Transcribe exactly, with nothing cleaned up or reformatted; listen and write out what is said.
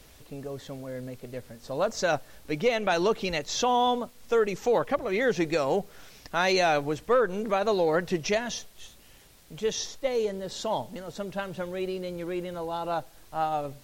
can go somewhere and make a difference. So let's uh, begin by looking at Psalm thirty-four. A couple of years ago, I uh, was burdened by the Lord to just just stay in this psalm. You know, sometimes I'm reading and you're reading a lot of uh,